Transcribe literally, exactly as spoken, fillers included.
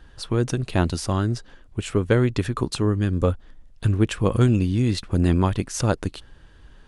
passwords and countersigns which were very difficult to remember and which were only used when they might excite the